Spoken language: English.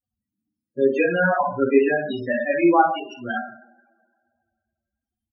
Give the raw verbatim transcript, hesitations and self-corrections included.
The general observation is that everyone eats well.